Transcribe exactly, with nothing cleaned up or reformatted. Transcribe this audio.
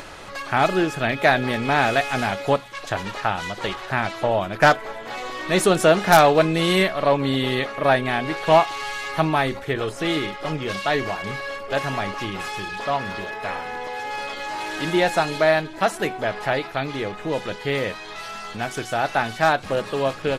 หารือสถานการณ์เมียนมาและอนาคตฉันทามติห้าข้อนะครับในส่วนเสริมข่าววันนี้เรามีรายงานวิเคราะห์ทำไมเพโลซี่ต้องเยือนไต้หวันและทำไมจีนถึงต้องเดือดดาลอินเดียสั่งแบนพลาสติกแบบใช้ครั้งเดียวทั่วประเทศนักศึกษาต่างชาติเปิดตัวเครือ